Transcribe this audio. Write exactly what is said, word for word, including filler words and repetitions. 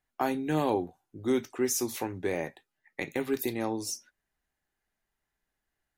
I know good crystals from bad, and everything else.